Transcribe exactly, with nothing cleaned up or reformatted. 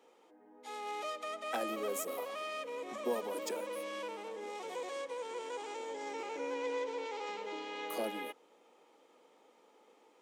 علیرضا باباجانی کاری